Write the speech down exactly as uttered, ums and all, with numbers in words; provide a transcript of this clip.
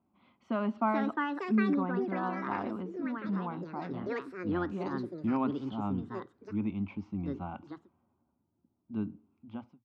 So as far so as, as, far as me going, going through all of that, it was more, more inspiring. Yeah. You know what's, yeah. um, you know what's um, really interesting is that the justice